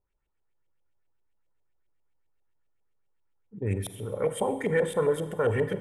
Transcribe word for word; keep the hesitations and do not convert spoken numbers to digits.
Isso. Eu falo que resta mesmo para a gente